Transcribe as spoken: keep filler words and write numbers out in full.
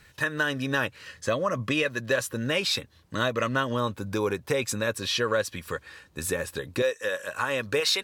ten ninety-nine. So I want to be at the destination, all right, but I'm not willing to do what it takes, and that's a sure recipe for disaster. Good, uh, high ambition,